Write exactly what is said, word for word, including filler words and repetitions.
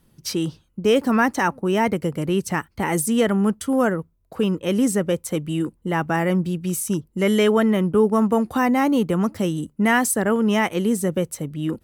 ce da ya kamata a koya daga gare ta. Ta'aziyyar mutuwar Queen Elizabeth ta biyu. Labaran B B C. Lallai wannan dogon bankwana ne da muka yi na Sarauniya Elizabeth ta biyu.